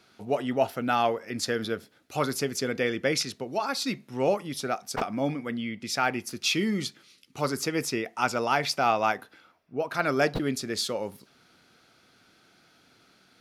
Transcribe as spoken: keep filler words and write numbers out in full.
what you offer now in terms of positivity on a daily basis. But what actually brought you to that to that moment when you decided to choose positivity as a lifestyle? Like, what kind of led you into this sort of